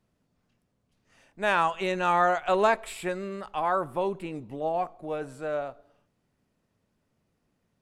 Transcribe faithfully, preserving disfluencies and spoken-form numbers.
Now, in our election, our voting bloc was uh,